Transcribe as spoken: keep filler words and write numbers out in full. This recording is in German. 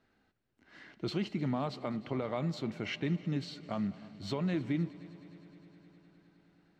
Das richtige Maß an Toleranz und Verständnis, an Sonne, Wind